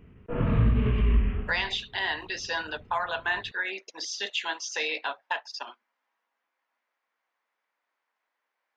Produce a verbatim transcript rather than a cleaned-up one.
Branch End is in the parliamentary constituency of Hexham.